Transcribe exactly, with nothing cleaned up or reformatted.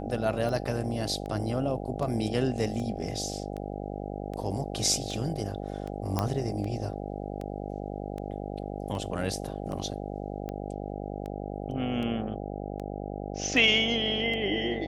de la Real Academia Española ocupa Miguel Delibes. ¿Cómo? ¿Qué sillón de la madre de mi vida? Vamos a poner esta, no lo sé. Mm. Sí.